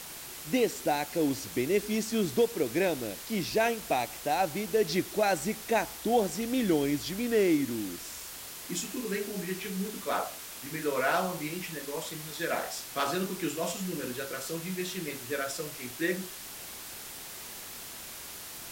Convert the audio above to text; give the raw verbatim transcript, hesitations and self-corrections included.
destaca os benefícios do programa, que já impacta a vida de quase quatorze milhões de mineiros. Isso tudo vem com um objetivo muito claro, de melhorar o ambiente de negócio em Minas Gerais, fazendo com que os nossos números de atração de investimento e geração de emprego